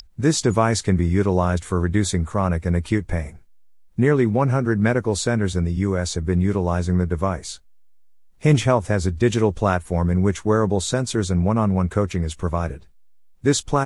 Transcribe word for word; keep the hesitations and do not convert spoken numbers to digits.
This device can be utilized for reducing chronic and acute pain. Nearly one hundred medical centers in the U S have been utilizing the device. Hinge Health has a digital platform in which wearable sensors and one-on-one coaching is provided. This platform